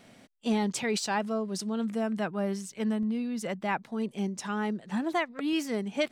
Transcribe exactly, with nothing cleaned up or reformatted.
And Terri Schiavo was one of them that was in the news at that point in time. None of that reason hit